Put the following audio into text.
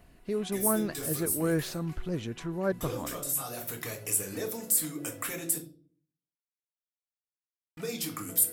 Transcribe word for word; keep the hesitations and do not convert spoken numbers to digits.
He was a one, as it were, some pleasure to ride behind. South Africa is a level two accredited major groups.